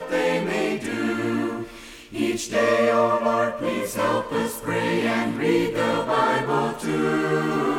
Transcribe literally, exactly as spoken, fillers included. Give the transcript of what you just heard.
they may do. Each day, O Lord, please help us pray and read the Bible too.